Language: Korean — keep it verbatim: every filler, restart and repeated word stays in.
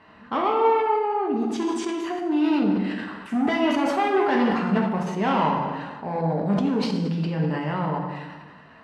어, 이칠칠삼 님, 분당에서 서울로 가는 광역버스요. 어, 어디 오시는 길이었나요?